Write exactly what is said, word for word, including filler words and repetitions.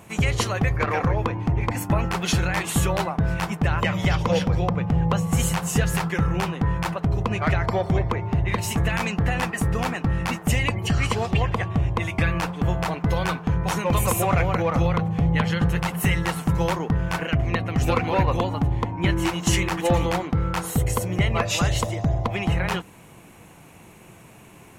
Я человек коровы, и как испанку дошираю села. И да, я, я хопы, вас десять сердце перуны, подкупный как хопы. И как всегда ментально бездомен, и телек тихо хлопья. Нелегально плыву понтоном, похнутом Самора город. город. Я жертва и цель лезу в гору, рэп меня там ждет мой голод. Нет, я ничего не быть клоун, сука, с меня не плачьте, вы ни хера не...